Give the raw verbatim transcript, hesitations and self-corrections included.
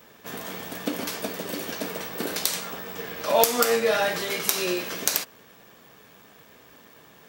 Oh my god, J T.